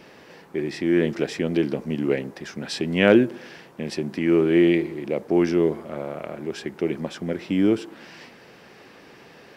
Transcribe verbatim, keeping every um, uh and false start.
es decir, de la inflación del dos mil veinte. Es una señal en el sentido del apoyo a los sectores más sumergidos.